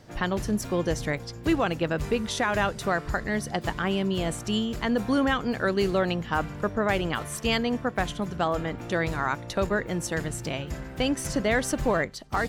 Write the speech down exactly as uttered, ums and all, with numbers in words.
Pendleton School District. We want to give a big shout out to our partners at the I M E S D and the Blue Mountain Early Learning Hub for providing outstanding professional development during our October In-Service Day. Thanks to their support, our